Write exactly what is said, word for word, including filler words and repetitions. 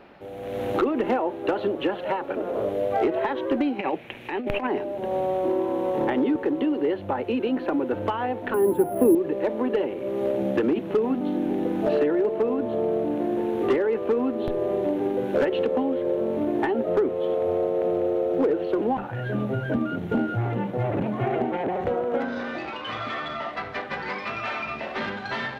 Good health doesn't just happen. It has to be helped and planned. And you can do this by eating some of the five kinds of food every day. The meat foods, cereal foods, dairy foods, vegetables, and fruits, with some wise.